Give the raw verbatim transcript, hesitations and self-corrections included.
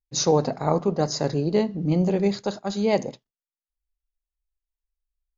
De soarte auto dat se ride minder wichtich as earder.